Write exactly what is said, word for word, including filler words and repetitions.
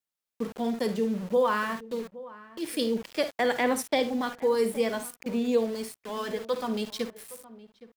por conta de um boato. Enfim, elas pegam uma coisa e elas criam uma história totalmente